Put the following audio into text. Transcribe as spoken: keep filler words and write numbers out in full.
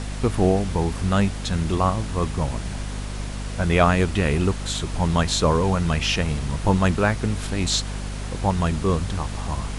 before both night and love are gone, and the eye of day looks upon my sorrow and my shame, upon my blackened face, upon my burnt-up heart.